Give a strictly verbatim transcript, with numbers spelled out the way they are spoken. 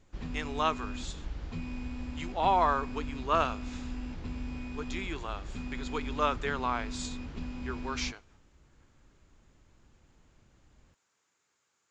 in lovers. You are what you love. What do you love? Because what you love, there lies your worship.